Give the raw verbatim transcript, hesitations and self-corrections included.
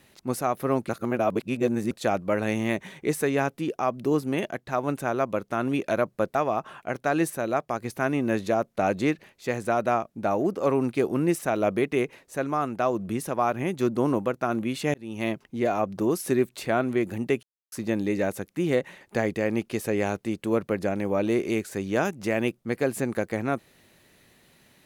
مسافروں کے رقم رابطگی کے نزدیک چاند بڑھ رہے ہیں۔ اس سیاحتی آبدوز میں اٹھاون سالہ برطانوی عرب پتاوا، اڑتالیس سالہ پاکستانی نژاد تاجر شہزادہ داؤد اور ان کے انیس سالہ بیٹے سلمان داؤد بھی سوار ہیں، جو دونوں برطانوی شہری ہیں۔ یہ آبدوز صرف چھیانوے گھنٹے کی آکسیجن لے جا سکتی ہے۔ ٹائٹینک کے سیاحتی ٹور پر جانے والے ایک سیاح جینک میکلسن کا کہنا